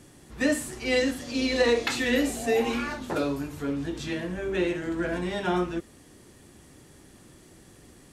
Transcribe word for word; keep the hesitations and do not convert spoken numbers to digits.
This is electricity flowing from the generator running on the